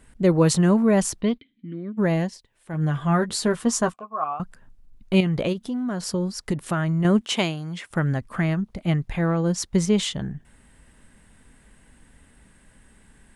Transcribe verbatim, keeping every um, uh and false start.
There was no respite nor rest from the hard surface of the rock, and aching muscles could find no change from the cramped and perilous position.